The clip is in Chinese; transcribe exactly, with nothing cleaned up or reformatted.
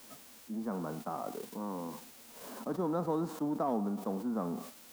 影响蛮大的。嗯，而且我们那时候是输到我们董事长